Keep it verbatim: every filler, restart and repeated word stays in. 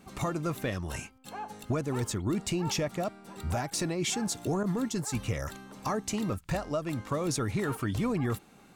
part of the family. Whether it's a routine checkup, vaccinations, or emergency care, our team of pet-loving pros are here for you and your